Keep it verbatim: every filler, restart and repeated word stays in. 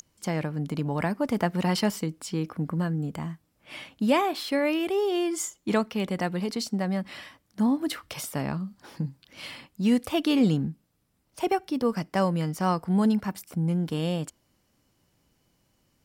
자, 여러분들이 뭐라고 대답을 하셨을지 궁금합니다. Yeah, sure it is. 이렇게 대답을 해주신다면 너무 좋겠어요. 유태길님, 새벽기도 갔다 오면서 굿모닝 팝스 듣는 게